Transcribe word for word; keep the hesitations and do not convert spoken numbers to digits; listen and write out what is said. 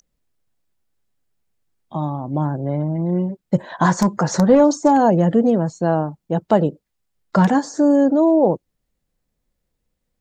ああ、まあね。で、あ、そっか、それをさ、やるにはさ、やっぱり、ガラスの